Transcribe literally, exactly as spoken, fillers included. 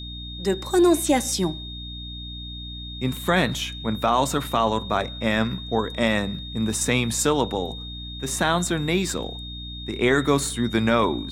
De prononciation. In French, when vowels are followed by M or N in the same syllable, the sounds are nasal. The air goes through the nose.